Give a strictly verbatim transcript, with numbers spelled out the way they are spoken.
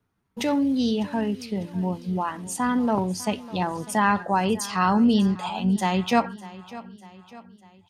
鍾意去屯門環山路食油炸鬼炒麵艇仔粥